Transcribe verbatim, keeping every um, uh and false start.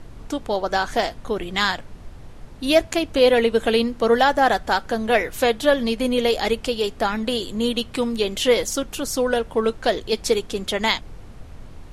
போவதாக கூறினார். இயற்கை பேரழிவுகளின் பொருளாதார தாக்கங்கள் பெடரல் நிதிநிலை அறிக்கையை தாண்டி நீடிக்கும் என்று சுற்றுச்சூழல் குழுக்கள் எச்சரிக்கின்றன.